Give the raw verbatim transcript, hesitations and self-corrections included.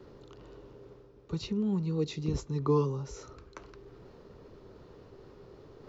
почему у него чудесный голос